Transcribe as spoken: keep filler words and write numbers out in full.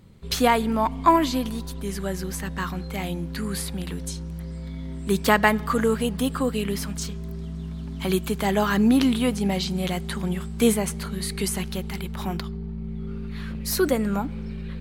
Piaillement angélique des oiseaux s'apparentait à une douce mélodie. Les cabanes colorées décoraient le sentier. Elle était alors à mille lieues d'imaginer la tournure désastreuse que sa quête allait prendre. Soudainement,